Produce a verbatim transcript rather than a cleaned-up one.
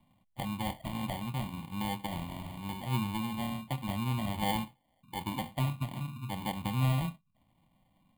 thành ra anh bản thành mơ cả mình đã hình dung ra cách đánh như nào rồi, bởi vì đã tác đã dần dần nhấn nhá.